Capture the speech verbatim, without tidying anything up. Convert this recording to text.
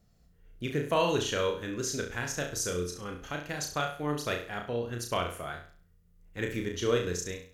You can follow the show and listen to past episodes on podcast platforms like Apple and Spotify. And if you've enjoyed listening,